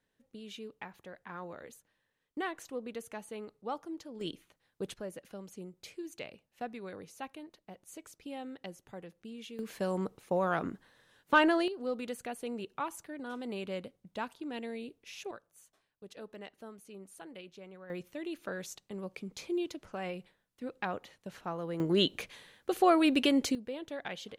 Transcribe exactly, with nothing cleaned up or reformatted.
Bijou After Hours. Next, we'll be discussing Welcome to Leith, which plays at Film Scene Tuesday, February second at six p.m. as part of Bijou Film Forum. Finally, we'll be discussing the Oscar-nominated documentary Shorts, which open at Film Scene Sunday, January thirty-first, and will continue to play throughout the following week. Before we begin to banter, I should